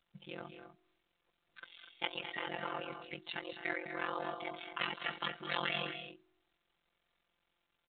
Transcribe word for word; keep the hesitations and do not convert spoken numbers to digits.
you. And he said, oh, you speak Chinese very well. And I was just like, really?